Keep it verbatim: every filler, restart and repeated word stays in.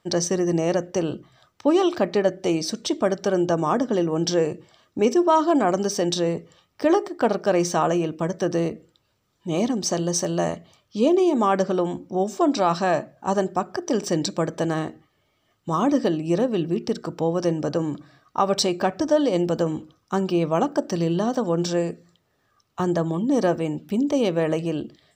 என்ற சிறிது நேரத்தில் புயல் கட்டிடத்தை சுற்றி படுத்திருந்த மாடுகளில் ஒன்று மெதுவாக நடந்து சென்று கிழக்கு கடற்கரை சாலையில் படுத்தது. நேரம் செல்ல செல்ல ஏனைய மாடுகளும் ஒவ்வொன்றாக அதன் பக்கத்தில் சென்று படுத்தன. மாடுகள் இரவில் வீட்டிற்கு போவதென்பதும் அவற்றை கட்டுதல் என்பதும் அங்கே வழக்கத்தில் இல்லாத ஒன்று. அந்த முன்னிரவின் பிந்தைய வேளையில்